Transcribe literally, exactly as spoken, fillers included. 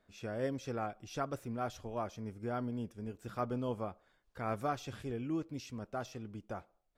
שהאם של האישה בסמלה השחורה שנפגעה מינית ונרצחה בנובה כאבה שחיללו את נשמתה של ביתה.